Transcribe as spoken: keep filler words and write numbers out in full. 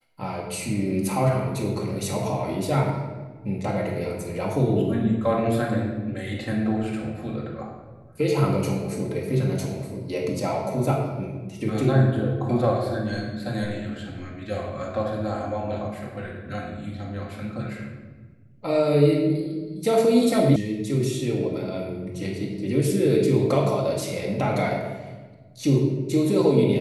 啊，去操场就可能小跑一下，嗯，大概这个样子。然后所以你高中三年每一天都是重复的，对吧？非常的重复，对，非常的重复，也比较枯燥，嗯，就呃，就那你这枯燥的三年三年里有什么比较呃到现在还忘不了的老师，或者让你印象比较深刻的事？呃，要说印象比就是我们嗯，也也也就是就高考的前大概就就最后一年。